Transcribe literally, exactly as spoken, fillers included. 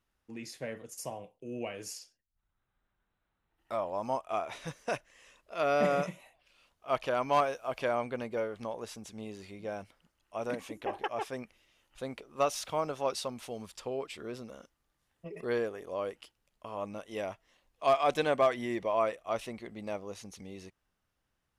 Least favorite song always. Oh, I might. Uh, uh, okay, I might. Okay, I'm gonna go with not listen to music again. I don't think I. Could, I think. I think that's kind of like some form of torture, isn't it? Really, like. Oh no, yeah. I, I don't know about you, but I, I think it would be never listen to music.